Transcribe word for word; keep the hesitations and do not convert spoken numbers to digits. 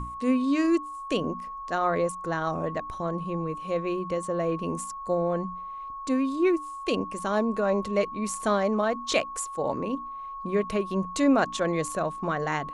Do you think, Darius glowered upon him with heavy, desolating scorn, do you think as I'm going to let you sign my cheques for me? You're taking too much on yourself, my lad.